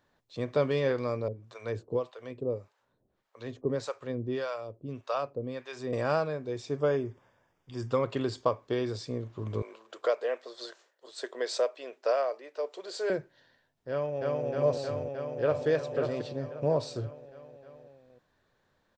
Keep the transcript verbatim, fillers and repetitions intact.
Tinha também eh, na na na escola também aquela quando a gente começa a aprender a pintar também, a desenhar, né, daí você vai eles dão aqueles papéis, assim, pro do do caderno pra você você começar a pintar ali e tal, tudo isso é é um é um nossa, era festa pra gente, né. Nossa.